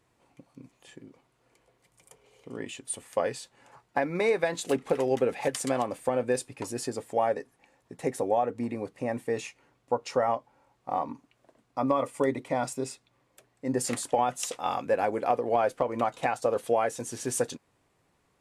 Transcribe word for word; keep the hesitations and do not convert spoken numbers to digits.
One, two, three should suffice. I may eventually put a little bit of head cement on the front of this because this is a fly that, that takes a lot of beating with panfish, brook trout. Um, I'm not afraid to cast this into some spots um, that I would otherwise probably not cast other flies, since this is such an